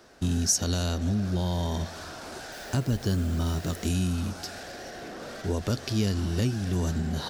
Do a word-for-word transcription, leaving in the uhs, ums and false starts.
سلام الله أبدا ما بقيت وبقي الليل والنهار.